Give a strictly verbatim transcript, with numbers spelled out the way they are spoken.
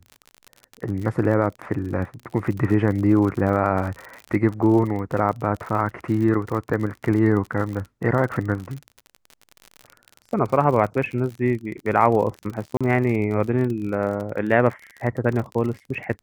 الناس اللي هي بقى في ال... بتكون في الديفيجن دي، وتلاقي بقى تجيب جون وتلعب بقى دفاع كتير وتقعد تعمل كلير والكلام ده. ايه رأيك في الناس دي؟ بس انا بصراحه ما بعتبرش الناس دي بي- بيلعبوا اصلا، بحسهم يعني واخدين ال- اللعبه في حته تانية خالص، مش حته